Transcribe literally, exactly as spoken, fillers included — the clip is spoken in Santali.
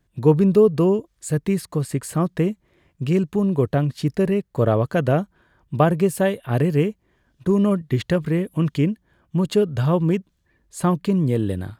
ᱜᱳᱵᱤᱱᱫᱚ ᱫᱚ ᱥᱚᱛᱤᱥ ᱠᱳᱣᱥᱤᱠ ᱥᱟᱣᱛᱮ ᱜᱮᱞᱯᱩᱱ ᱜᱚᱴᱟᱝ ᱪᱤᱛᱟᱹᱨᱮ ᱠᱚᱨᱟᱣ ᱟᱠᱟᱫᱟ, ᱵᱟᱨᱜᱮᱥᱟᱭ ᱟᱨᱮ ᱨᱮ ᱰᱩ ᱱᱚᱴ ᱰᱤᱥᱴᱟᱨᱵ ᱨᱮ ᱩᱱᱠᱤᱱ ᱢᱩᱪᱟᱹᱫ ᱫᱷᱟᱣ ᱢᱤᱫ ᱥᱟᱣᱠᱤᱱ ᱧᱮᱞ ᱞᱮᱱᱟ ᱾